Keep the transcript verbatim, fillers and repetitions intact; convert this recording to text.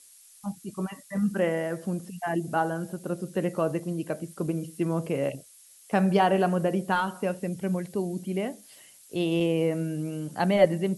Ma sì, come sempre funziona il balance tra tutte le cose, quindi capisco benissimo che cambiare la modalità sia sempre molto utile. E, mm, a me, ad esempio,